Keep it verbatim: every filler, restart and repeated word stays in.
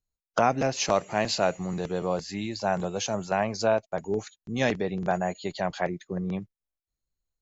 قبل از چار پنج ساعت مونده به بازی زن داداشم زنگ زد و گفت میای بریم ونک یکم خرید کنیم؟